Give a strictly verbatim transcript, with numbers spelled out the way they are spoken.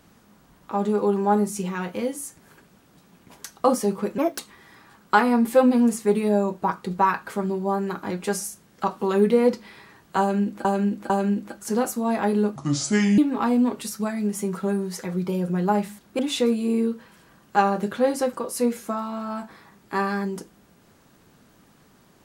I'll do it all in one and see how it is. Also, quick note, I am filming this video back to back from the one that I've just uploaded. Um, um, um, so that's why I look the same. I am not just wearing the same clothes every day of my life. I'm going to show you uh, the clothes I've got so far and